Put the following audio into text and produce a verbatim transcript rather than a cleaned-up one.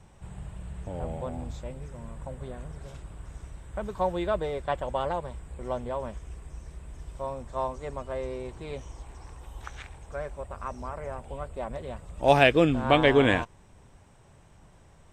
còn sáng thì còn không có dáng cái biết không vì có về cà chảo bà lao mày lòn dấu mày còn còn cái mà cái cái cái kota Amaria không có kèm hết đi à? Oh hai con bang cái con này.